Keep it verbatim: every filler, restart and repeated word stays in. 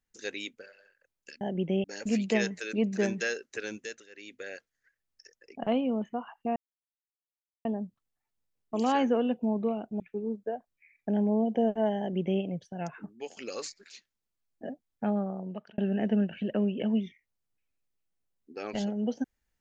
غريبة، آه، بدايات بقى في كده جدا ترن- جدا. ترندات ترندات غريبة. ايوه صح فعلا. والله عايزه اقول لك موضوع الفلوس ده، انا الموضوع ده بيضايقني بصراحه. فالبخل قصدك؟ اه بكره البني ادم البخيل قوي قوي. ده أنا بصراحة. يعني بص،